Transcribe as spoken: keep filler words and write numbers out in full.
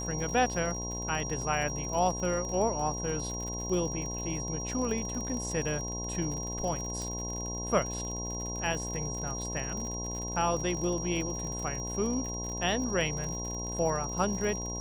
offering a better, I desire the author or authors will be pleased maturely to consider two points. First, as things now stand, how they will be able to find food and raiment for a hundred